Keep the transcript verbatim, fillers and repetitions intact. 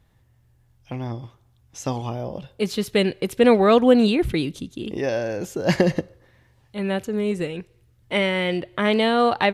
I don't know. So wild. It's just been, it's been a whirlwind year for you, Kiki. Yes. And that's amazing. And I know I've